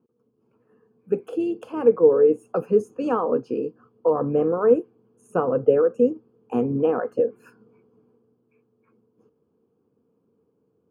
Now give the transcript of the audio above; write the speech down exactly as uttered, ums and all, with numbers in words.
The key categories of his theology are memory, solidarity, and narrative.